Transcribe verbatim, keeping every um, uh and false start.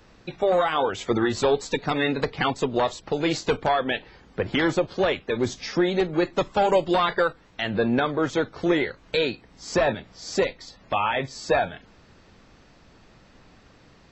Four hours for the results to come into the Council Bluffs Police Department. But here's a plate that was treated with the photo blocker, and the numbers are clear. eight seven six five seven.